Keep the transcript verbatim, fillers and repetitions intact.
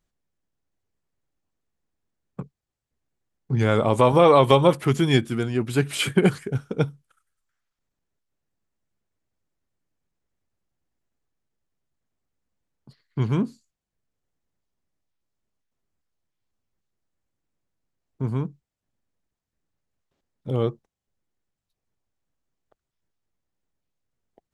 Yani adamlar adamlar kötü niyetli, benim yapacak bir şey yok. Hı hı. Hı hı. Evet.